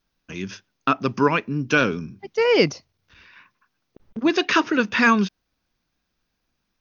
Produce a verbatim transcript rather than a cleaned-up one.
at the Brighton Dome. I did. With a couple of pounds